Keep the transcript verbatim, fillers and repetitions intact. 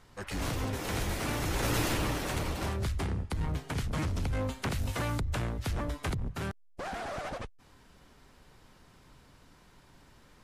Aqui.